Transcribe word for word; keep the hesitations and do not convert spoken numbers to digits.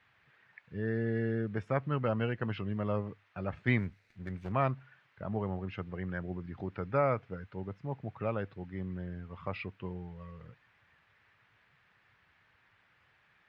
בסאטמר באמריקה משלמים עליו אלפים במזומן. כאמור, הם אומרים שהדברים נאמרו בבדיחות הדעת, והאתרוג עצמו, כמו כלל האתרוגים, רכש אותו